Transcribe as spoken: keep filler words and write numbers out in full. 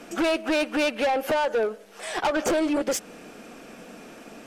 great great great grandfather, I will tell you the